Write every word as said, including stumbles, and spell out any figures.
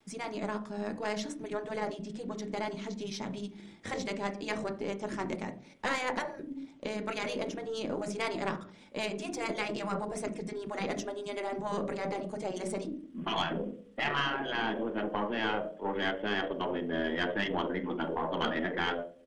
زینانی عێراق گوایە شەست ملیۆن دۆلاری دیکەی بۆ چەکدارانی حەجی شعبی خرج دەکات یاخود تەرخان دەکات. ئایا ئەم بڕیارەی ئەنجومەنی وەزیرانی عێراق دێتە لای ئێوە بۆ بەسەرکردنی بۆ لای ئەنجومەنی نێنەران بۆ بڕیاردانی کۆتایی لەسەری؟ ئێمە لە دوو هەزار و پانزە پرۆژە یاسای یاسای موازنەی دوو هەزار و پانزەمان هەیە کات